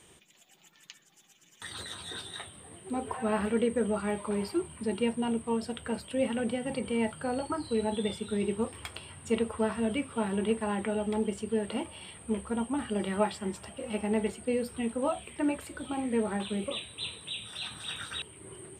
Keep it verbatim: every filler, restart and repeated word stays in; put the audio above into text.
মই খোৱা হালধি ব্যৱহাৰ কৰিছোঁ। যদি আপোনালোকৰ ওচৰত কস্তুৰী হালধি আছে তেতিয়া ইয়াতকৈ অলপমান পৰিমাণটো বেছি কৰি দিব। যেহেতু খোৱা হালধি খোৱা হালধি কালাৰটো অলপমান বেছিকৈ উঠে, মুখখন অকণমান হালধীয়া হোৱাৰ চান্স থাকে, সেইকাৰণে বেছিকৈ ইউজ নকৰিব। একদম এক চিকুটমান ব্যৱহাৰ কৰিব।